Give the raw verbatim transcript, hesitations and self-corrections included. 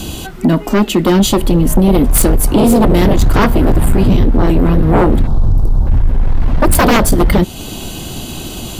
No clutch or downshifting is needed, so it's easy to manage coffee with a free hand while you're on the road. Let's head out to the country.